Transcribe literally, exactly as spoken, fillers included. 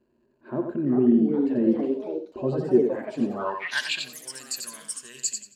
How can we take positive action in life? Action oriented around creating